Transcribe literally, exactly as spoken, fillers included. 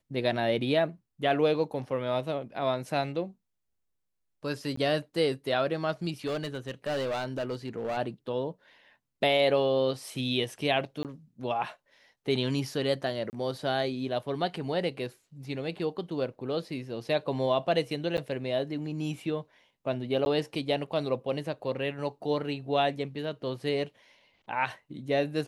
de ganadería. Ya luego, conforme vas a- avanzando, pues eh, ya te, te abre más misiones acerca de vándalos y robar y todo. Pero sí, es que Arthur, ¡buah! Tenía una historia tan hermosa y la forma que muere, que es, si no me equivoco, tuberculosis. O sea, como va apareciendo la enfermedad de un inicio, cuando ya lo ves que ya no, cuando lo pones a correr, no corre igual, ya empieza a toser. Ah, y ya